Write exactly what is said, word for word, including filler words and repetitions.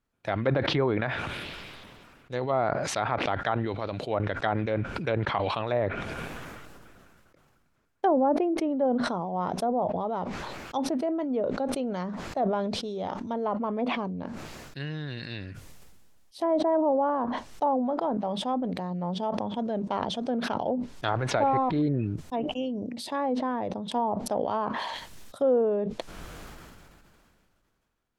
แถมเป็นตะคริวอีกนะเรียกว่าสาหัสสากันอยู่พอสมควรกับการเดินเดินเขาครั้งแรกแต่ว่าจริงๆเดินเขาอ่ะจะบอกว่าแบบออกซิเจนมันเยอะก็จริงนะแต่บางทีอ่ะมันรับมาไม่ทันอ่ะอืมอืมใช่ใช่เพราะว่าตองเมื่อก่อนตองชอบเหมือนกันน้องชอบตองชอบเดินป่าชอบเดินเขาอ่าเป็นสายเทคกิ้งไฮกิ้งใช่ใช่ต้องชอบแต่ว่าคือ